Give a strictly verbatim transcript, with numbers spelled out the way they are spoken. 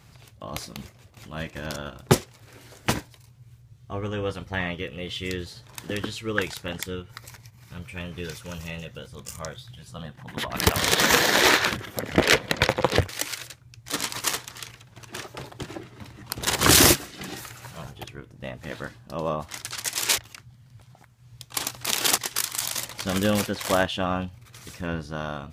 awesome. Like, uh, I really wasn't planning on getting these shoes. They're just really expensive. I'm trying to do this one-handed, but it's a little hard, so just let me pull the box out. Oh, I just ripped the damn paper. Oh well. So I'm doing with this flash on because uh,